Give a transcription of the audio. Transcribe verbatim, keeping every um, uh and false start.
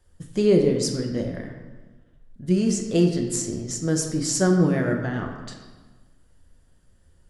The theaters were there. These agencies must be somewhere about.